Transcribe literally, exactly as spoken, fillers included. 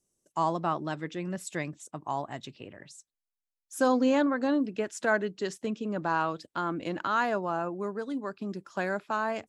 all about leveraging the strengths of all educators. So, Leanne, we're going to get started just thinking about, um, in Iowa, we're really working to clarify